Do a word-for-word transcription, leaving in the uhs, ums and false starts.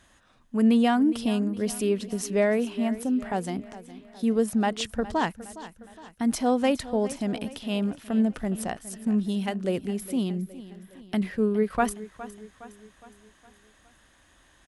When the young king received this very handsome present, he was much perplexed, until they told him it came from the princess whom he had lately seen, and who requested